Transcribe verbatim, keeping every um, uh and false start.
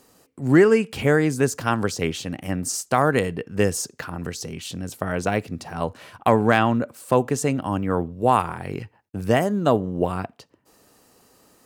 really carries this conversation and started this conversation, as far as I can tell, around focusing on your why, then the what,